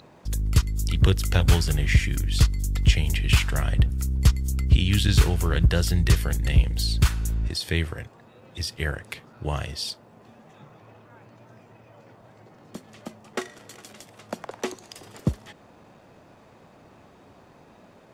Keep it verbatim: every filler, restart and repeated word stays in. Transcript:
He puts pebbles in his shoes to change his stride. He uses over a dozen different names. His favorite is Eric Wise.